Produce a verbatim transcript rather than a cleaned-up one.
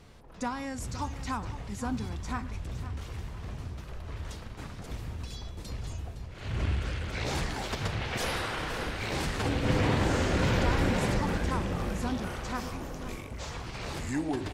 Dire's top tower is under attack. Dire's top tower is under attack. You were